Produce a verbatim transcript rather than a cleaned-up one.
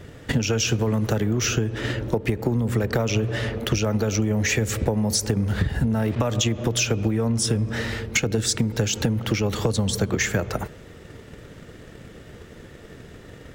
rzeszy wolontariuszy, opiekunów, lekarzy, którzy angażują się w pomoc tym najbardziej potrzebującym, przede wszystkim też tym, którzy odchodzą z tego świata.